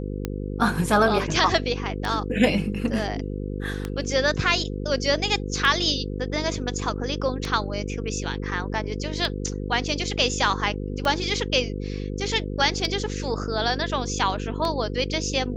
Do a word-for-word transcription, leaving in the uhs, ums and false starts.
啊，加勒比海盗，加勒比海盗，对对，我觉得他，我觉得那个查理的那个什么巧克力工厂，我也特别喜欢看，我感觉就是完全就是给小孩，完全就是给，就是完全就是符合了那种小时候我对这些